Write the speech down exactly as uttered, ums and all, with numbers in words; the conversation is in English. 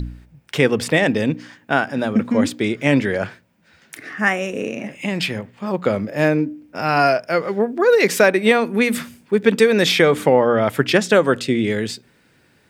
Caleb stand-in, uh, and that would, of course, be Andrea. Hi. Andrea, welcome. And uh, we're really excited. You know, we've we've been doing this show for uh, for just over two years.